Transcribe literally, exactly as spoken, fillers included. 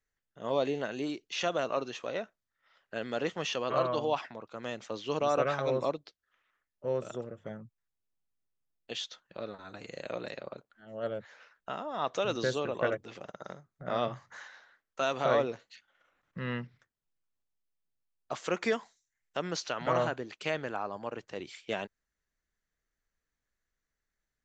هو ليه ليه شبه الارض شويه، لان المريخ مش شبه الارض وهو اه احمر كمان، فالزهره اقرب بصراحة حاجه هو للارض. هو الزهرة فعلا. فقشطه، يا ولا عليا يا ولا يا ولا. يا ولد، اه اعترض ممتاز في الزهره الفلك. الارض ف اه. اه طيب هقول طيب. لك. امم افريقيا تم استعمارها اه بالكامل على مر التاريخ يعني.